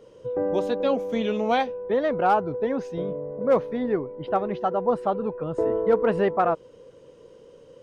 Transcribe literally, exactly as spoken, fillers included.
Você tem um filho, não é? Bem lembrado, tenho sim. O meu filho estava no estado avançado do câncer e eu precisei parar.